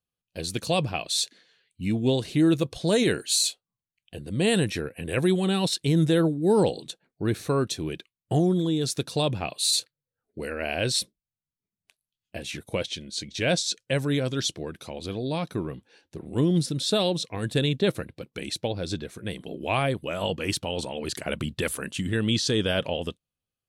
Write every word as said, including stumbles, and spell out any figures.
as the clubhouse. You will hear the players and the manager and everyone else in their world refer to it only as the clubhouse, whereas, as your question suggests, every other sport calls it a locker room. The rooms themselves aren't any different, but baseball has a different name. Well, why? Well, baseball's always got to be different. You hear me say that all the